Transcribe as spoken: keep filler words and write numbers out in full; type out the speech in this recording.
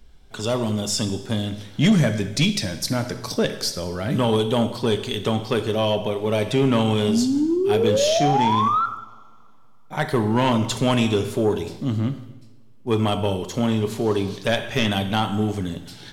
Because I run that single pin. You have the detents, not the clicks, though, right? No, it don't click. It don't click at all. But what I do know is I've been shooting. I could run twenty to forty mm-hmm. with my bow. twenty to forty. That pin, I'm not moving it.